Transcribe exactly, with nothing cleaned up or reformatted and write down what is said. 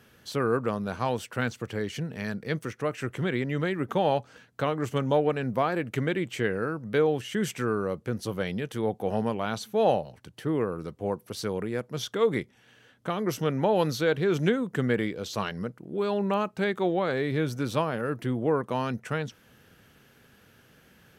served on the House Transportation and Infrastructure Committee. And you may recall Congressman Moen invited committee chair Bill Schuster of Pennsylvania to Oklahoma last fall to tour the port facility at Muskogee. Congressman Moen said his new committee assignment will not take away his desire to work on transportation.